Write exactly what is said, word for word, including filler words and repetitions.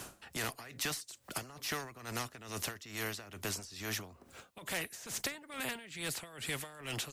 You know, I just, I'm not sure we're going to knock another thirty years out of business as usual. Okay, Sustainable Energy Authority of Ireland has